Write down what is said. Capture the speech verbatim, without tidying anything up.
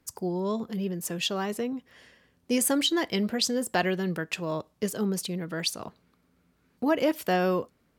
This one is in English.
school, and even socializing, the assumption that in-person is better than virtual is almost universal. What if, though,